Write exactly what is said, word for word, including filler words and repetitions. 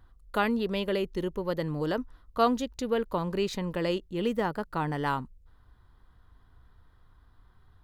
கண் இமைகளைத் திருப்புவதன் மூலம் கான்ஜுன்டிவல் காங்க்ரீஷன்களை எளிதாகக் காணலாம்.